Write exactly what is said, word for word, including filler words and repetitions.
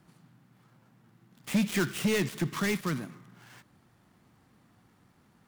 Teach your kids to pray for them.